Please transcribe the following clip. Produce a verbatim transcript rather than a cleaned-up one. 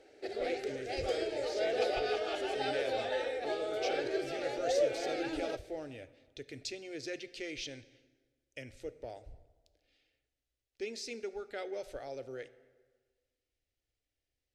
University of Southern California to continue his education in football. Things seemed to work out well for Oliver at